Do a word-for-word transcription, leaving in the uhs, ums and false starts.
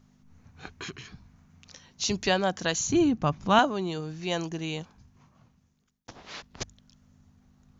Чемпионат России по плаванию в Венгрии.